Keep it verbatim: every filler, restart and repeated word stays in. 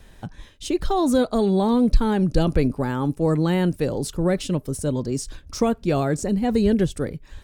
She calls it a long-time dumping ground for landfills, correctional facilities, truck yards, and heavy industry.